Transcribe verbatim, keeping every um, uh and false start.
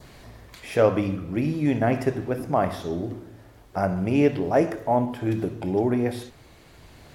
shall be reunited with my soul, and made like unto the glorious